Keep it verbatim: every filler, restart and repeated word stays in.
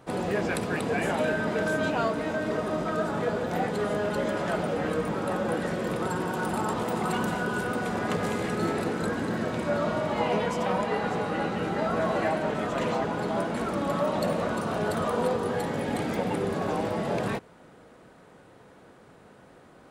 He has that pretty day out there.